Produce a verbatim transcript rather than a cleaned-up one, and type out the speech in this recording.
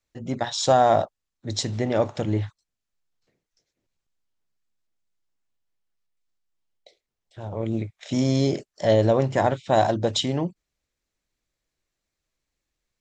دي بحسها بتشدني اكتر ليها. هقول لك في، آه لو انت عارفه الباتشينو.